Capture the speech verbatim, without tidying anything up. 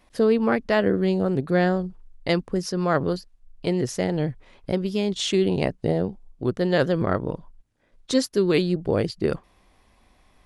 So he marked out a ring on the ground and put some marbles in the center and began shooting at them with another marble, just the way you boys do.